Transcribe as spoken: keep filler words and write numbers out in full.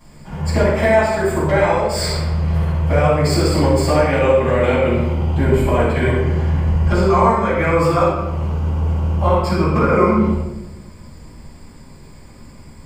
It's got a caster for balance, valving system on the side. Got to open right up and do its fine tuning. Has an arm that goes up onto the boom.